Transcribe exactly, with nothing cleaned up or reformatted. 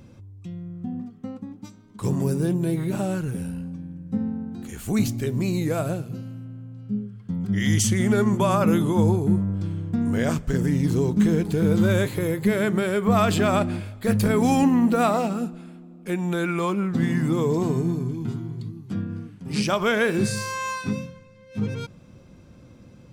¿Cómo he de negar que fuiste mía? Y sin embargo me has pedido que te deje, que me vaya, que te hunda en el olvido. Ya ves,